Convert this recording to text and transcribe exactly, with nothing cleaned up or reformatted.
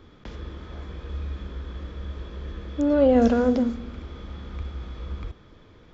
ну я рада